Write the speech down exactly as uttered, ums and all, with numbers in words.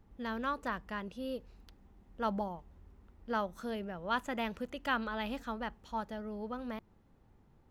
แล้วนอกจากการที่เราบอกเราเคยแบบว่าแสดงพฤติกรรมอะไรให้เขาแบบพอจะรู้บ้างไหม